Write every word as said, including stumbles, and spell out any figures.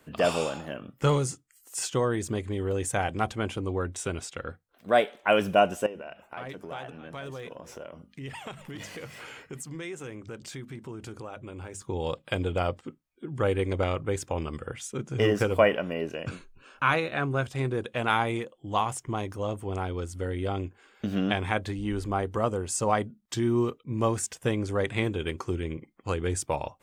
the devil in him. Those stories make me really sad, not to mention the word sinister. Right. I was about to say that. I, I took Latin by the, in by high the way, school, so. Yeah, me too. It's amazing that two people who took Latin in high school ended up writing about baseball numbers. It is quite amazing. I am left-handed, and I lost my glove when I was very young mm-hmm. and had to use my brother's. So I do most things right-handed, including play baseball.